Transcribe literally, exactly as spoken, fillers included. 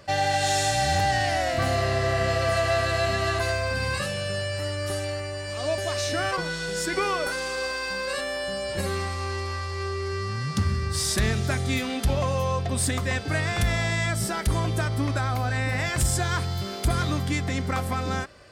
Alô, paixão, segura. Senta aqui um pouco, sem ter pressa. Conta tudo, a hora é essa. Fala o que tem pra falar.